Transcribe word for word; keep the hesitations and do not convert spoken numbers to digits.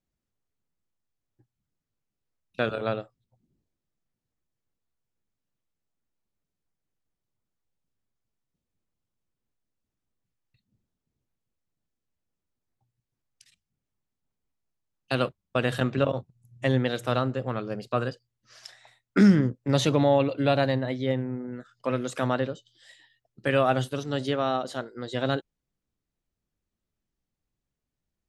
Claro, claro. Claro, por ejemplo, en mi restaurante, bueno, el de mis padres, no sé cómo lo lo harán en, ahí en, con los camareros, pero a nosotros nos lleva, o sea, nos llegan al-